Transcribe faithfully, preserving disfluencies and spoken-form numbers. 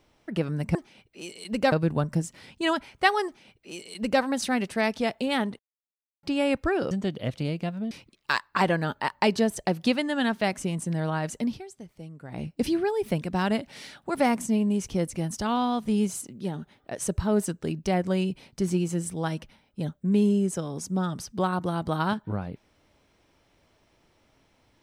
Give them the the COVID one because you know that one the government's trying to track you and F D A approved. Isn't the F D A government? I, I don't know. I, I just I've given them enough vaccines in their lives. And here's the thing, Gray. If you really think about it, we're vaccinating these kids against all these you know uh, supposedly deadly diseases like you know measles, mumps, blah blah blah. Right.